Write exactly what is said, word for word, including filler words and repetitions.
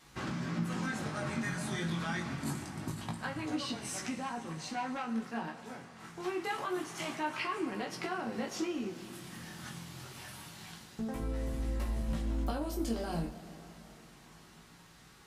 I think we should skedaddle. Shall I run with that? Well, we don't want them to take our camera. Let's go. Let's leave. I wasn't allowed.